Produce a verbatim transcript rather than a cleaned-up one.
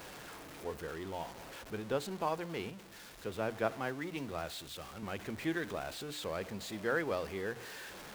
or very long. But it doesn't bother me because I've got my reading glasses on, my computer glasses, so I can see very well here.